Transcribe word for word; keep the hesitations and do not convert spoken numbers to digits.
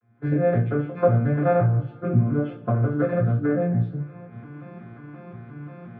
Hechos fueron declarados nulos por los decretos de Venecia.